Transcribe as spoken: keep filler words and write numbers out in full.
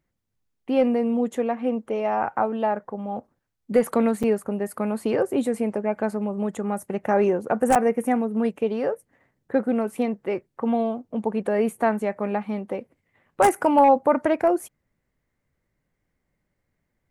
tienden mucho la gente a hablar como desconocidos con desconocidos y yo siento que acá somos mucho más precavidos. A pesar de que seamos muy queridos, creo que uno siente como un poquito de distancia con la gente, pues como por precaución.